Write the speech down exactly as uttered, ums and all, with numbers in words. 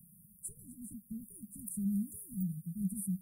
基本上是不会支持，民进党也不会支持。